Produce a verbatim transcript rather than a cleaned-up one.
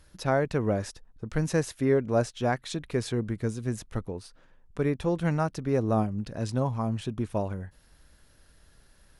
Tired to rest, the princess feared lest Jack should kiss her because of his prickles, but he told her not to be alarmed, as no harm should befall her.